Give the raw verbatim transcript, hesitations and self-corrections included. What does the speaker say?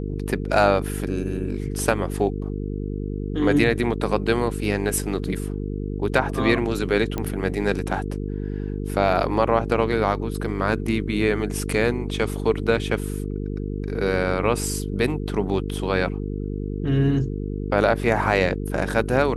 بتبقى في السما فوق. المدينة دي متقدمة وفيها الناس النظيفة، وتحت اه. بيرموا زبالتهم في المدينة اللي تحت. فمرة واحدة راجل العجوز كان معدي بيعمل سكان، شاف خردة، شاف آه، راس بنت روبوت صغيرة، امم. فلقى فيها حياة فأخدها